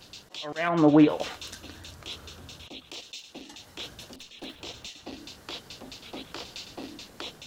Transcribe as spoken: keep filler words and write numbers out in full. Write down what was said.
around the wheel.